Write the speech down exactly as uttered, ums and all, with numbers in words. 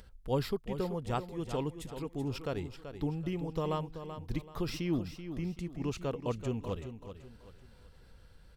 পঁয়ষট্টিতম জাতীয় চলচ্চিত্র পুরস্কারে তোন্ডিমুতালাম দ্রীক্ষশিয়ুম তিনটি পুরস্কার অর্জন করে।